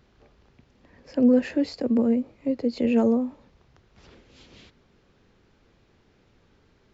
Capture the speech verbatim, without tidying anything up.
соглашусь с тобой это тяжело